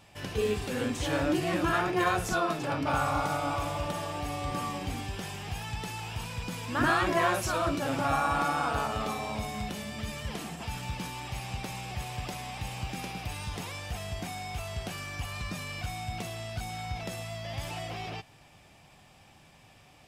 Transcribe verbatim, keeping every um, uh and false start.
Ich wünsche mir Mangas unterm Baum. Mangas unterm Baum.